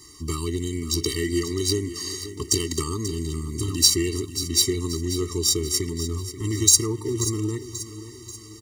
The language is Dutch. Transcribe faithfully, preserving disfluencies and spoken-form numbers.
Belgen en er zitten eigen jongens in. Dat trekt aan en uh, die, sfeer, die sfeer van de woensdag was uh, fenomenaal. En nu gisteren ook over een lek.